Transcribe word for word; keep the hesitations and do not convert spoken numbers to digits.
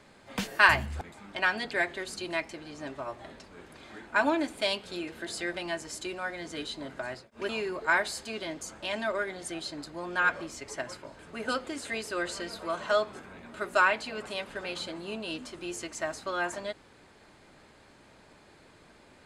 Hi, and I'm the Director of Student Activities and Involvement. I want to thank you for serving as a student organization advisor. With you, our students and their organizations will not be successful. We hope these resources will help provide you with the information you need to be successful as an advisor.